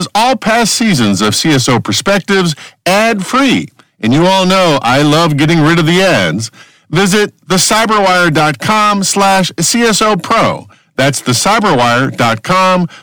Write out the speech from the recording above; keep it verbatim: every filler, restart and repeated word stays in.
all past seasons of C S O Perspectives ad-free. And you all know I love getting rid of the ads. Visit thecyberwire.com slash CSO Pro. That's thecyberwire.com